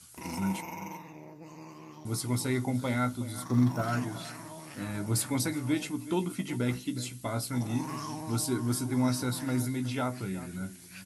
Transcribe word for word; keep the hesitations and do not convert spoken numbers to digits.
né? Tipo, você consegue acompanhar todos os comentários, é, você consegue ver tipo, todo o feedback que eles te passam ali, você, você tem um acesso mais imediato a ele, né?